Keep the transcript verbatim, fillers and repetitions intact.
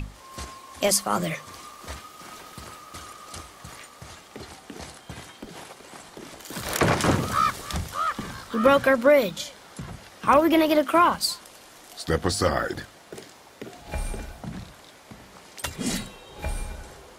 Yes, Father. He broke our bridge. How are we gonna get across? Step aside.